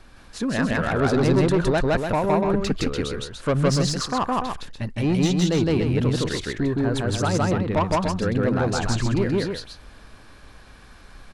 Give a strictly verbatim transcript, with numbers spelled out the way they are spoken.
Soon after, I was enabled to collect following particulars from Missus Croft, an aged lady in Middle Street who has resided in Boston during the last twenty years.